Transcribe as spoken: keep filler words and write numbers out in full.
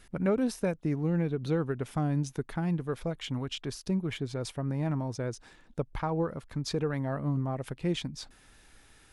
But notice that the learned observer defines the kind of reflection which distinguishes us from the animals as the power of considering our own modifications.